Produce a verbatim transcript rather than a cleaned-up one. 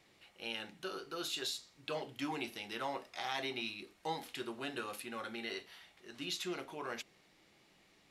And th those just don't do anything. They don't add any oomph to the window, if you know what I mean. It, these two and a quarter inch